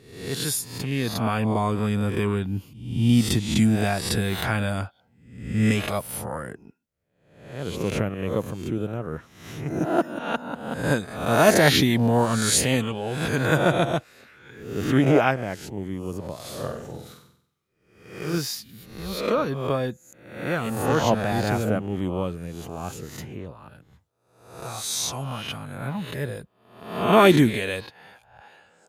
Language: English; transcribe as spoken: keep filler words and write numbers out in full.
it's just, to me, it's mind-boggling that they would need to do that to kind of make up for it. Yeah, they're still trying to make up from Through the Never. Now, that's actually more understandable. The three D IMAX movie was a bust. It was, it was good, but yeah, unfortunately, how badass that movie was, and they just lost their tail on it. Oh, so much on it. I don't get it. Well, I do get it.